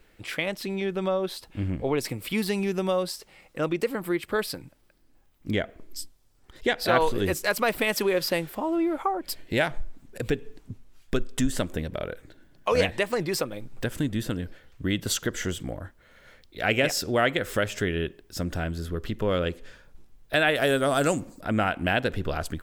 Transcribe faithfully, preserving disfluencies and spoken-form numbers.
entrancing you the most, mm-hmm. or what is confusing you the most. It'll be different for each person. Yeah. Yeah, so absolutely. It's, that's my fancy way of saying follow your heart. Yeah, but but do something about it. Oh, right? Yeah, definitely do something. Definitely do something. Read the scriptures more. I guess yeah. where I get frustrated sometimes is where people are like, and I, I don't, I don't, I'm not mad that people ask me